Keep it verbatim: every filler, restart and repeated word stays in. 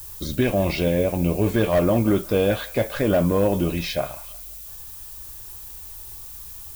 Bérengère ne reverra l'Angleterre qu'après la mort de Richard.